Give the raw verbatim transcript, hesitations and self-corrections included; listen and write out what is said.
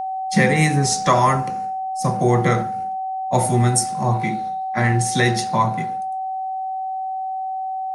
Cherry is a staunch supporter of women's hockey and sledge hockey.